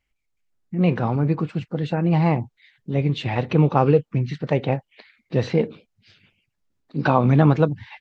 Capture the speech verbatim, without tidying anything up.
नहीं, गांव में भी कुछ कुछ परेशानियां हैं, लेकिन शहर के मुकाबले मेन चीज पता है क्या है? जैसे गांव में ना मतलब